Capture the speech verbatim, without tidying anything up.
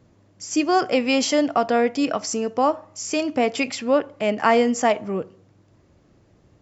Civil Aviation Authority of Singapore Saint Patrick's Road and Ironside Road